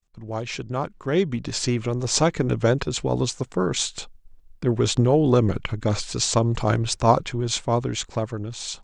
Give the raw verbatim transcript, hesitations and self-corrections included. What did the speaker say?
But why should not Grey be deceived on the second event as well as the first? There was no limit, Augustus sometimes thought, to his father's cleverness.